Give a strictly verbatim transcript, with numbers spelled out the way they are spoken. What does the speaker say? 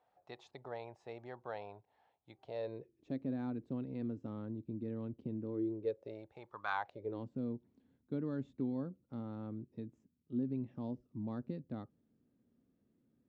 Ditch the Grain, Save Your Brain. You can check it out. It's on Amazon. You can get it on Kindle, or you can get the paperback. You can also go to our store. Um, it's living health market dot com.